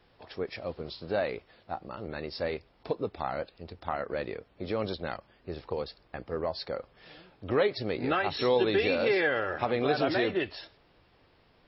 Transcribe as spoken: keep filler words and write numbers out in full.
which opens today. That man, many say, put the pirate into pirate radio. He joins us now. He's, of course, Emperor Roscoe. Great to meet you nice after all to these be years. Here. Having listened I to made you. It.